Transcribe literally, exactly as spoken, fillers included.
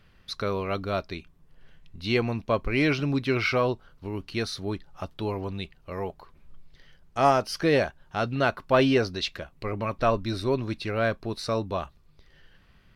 — сказал Рогатый. Демон по-прежнему держал в руке свой оторванный рог. — Адская, однако, поездочка! — промотал Бизон, вытирая пот со лба.